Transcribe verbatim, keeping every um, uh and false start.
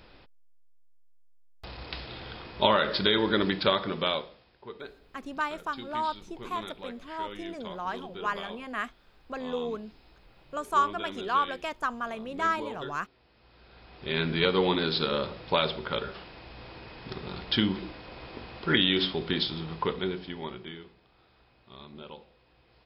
All right, today we're going to be talking about equipment. อธิบายให้ฟังรอบที่แทบจะเป็นรอบที่หนึ่งร้อยของวันแล้วเนี่ยนะบอลลูนเราซ้อมกันมากี่รอบแล้วแกจำอะไรไม่ได้เลยเหรอวะ And the other one is a plasma cutter. Uh, two pretty useful pieces of equipment if you want to do uh, metal